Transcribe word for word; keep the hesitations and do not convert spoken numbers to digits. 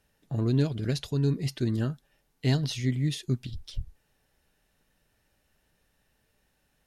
en l'honneur de l'astronome estonien Ernst Julius Öpik.